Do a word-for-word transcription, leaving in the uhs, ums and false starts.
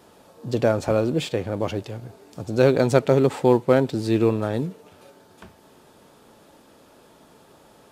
যেটা অ্যান্সার আসবে সেটা এখানে বসাইতে হবে। আচ্ছা যাই হোক অ্যান্সারটা হলো ফোর পয়েন্ট জিরো নাইন